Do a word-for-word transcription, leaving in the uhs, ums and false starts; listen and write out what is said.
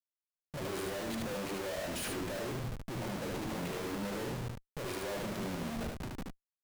en solitari i competir contra un model que és igual que un model.